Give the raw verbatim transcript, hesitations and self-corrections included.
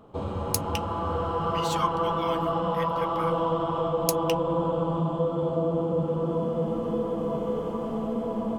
Bishop Ogon and Japan.